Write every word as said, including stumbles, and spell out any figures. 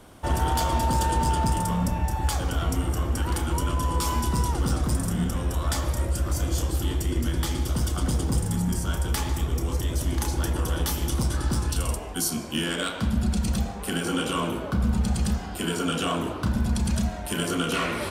Listen, yeah, that. Killers in the jungle. Killers in the jungle. Killers in the jungle.